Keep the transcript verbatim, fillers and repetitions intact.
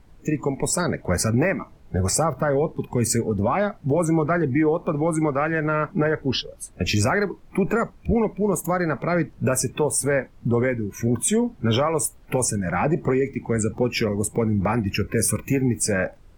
tri kompostane koje sad nema, nego sav taj otpad koji se odvaja, vozimo dalje, bio otpad, vozimo dalje na, na Jakuševac. Znači Zagreb, tu treba puno, puno stvari napraviti da se to sve dovede u funkciju. Nažalost, to se ne radi. Projekti koje je započeo gospodin Bandić od te sortirnice